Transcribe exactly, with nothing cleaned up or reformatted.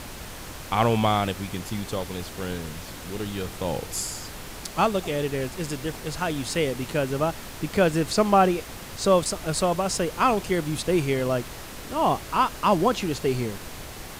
I don't mind if we continue talking as friends. What are your thoughts? I look at it as is the diff- it's how you say it, because if I because if somebody so if so if I say I don't care if you stay here, like no I I want you to stay here.